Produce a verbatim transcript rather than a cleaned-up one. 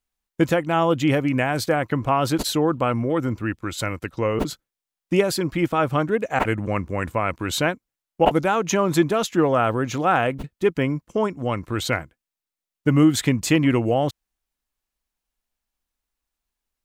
The technology-heavy NASDAQ Composite soared by more than three percent at the close. The S and P five hundred added one point five percent, while the Dow Jones Industrial Average lagged, dipping zero point one percent. The moves continue to Wall Street.